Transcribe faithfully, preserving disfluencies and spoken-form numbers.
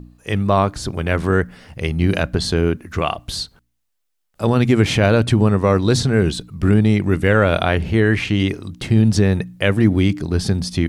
inbox whenever a new episode drops. I want to give a shout out to one of our listeners, Bruni Rivera. I hear she tunes in every week, listens to